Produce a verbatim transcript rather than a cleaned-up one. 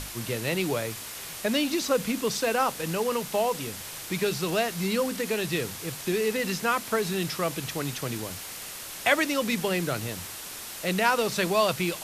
weekend anyway. And then you just let people set up, and no one will fault you. Because the let, you know what they're going to do? If, the, if it is not President Trump in twenty twenty-one, everything will be blamed on him. And now they'll say, well, if he